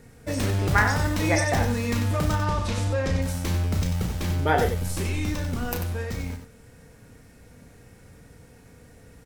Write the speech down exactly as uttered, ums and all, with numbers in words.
Y más, y ya está. Vale.